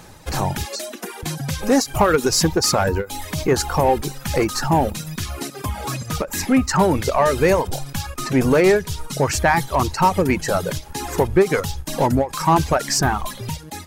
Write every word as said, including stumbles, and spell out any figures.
tones. This part of the synthesizer is called a tone, but three tones are available to be layered or stacked on top of each other for bigger or more complex sound.